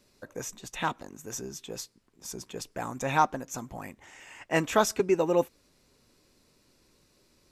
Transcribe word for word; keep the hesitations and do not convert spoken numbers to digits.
This just happens. This is just this is just bound to happen at some point. And trust could be the little